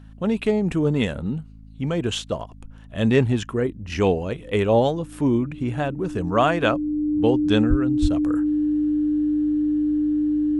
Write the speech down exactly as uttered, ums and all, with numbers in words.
When he came to an inn, he made a stop, and in his great joy ate all the food he had with him, right up, both dinner and supper.